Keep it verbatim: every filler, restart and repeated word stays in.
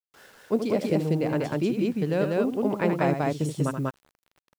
und die Erfindung der Antibabypille rund um ein weibliches Mann.